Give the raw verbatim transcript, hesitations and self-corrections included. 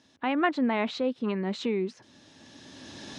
I imagine they are shaking in their shoes.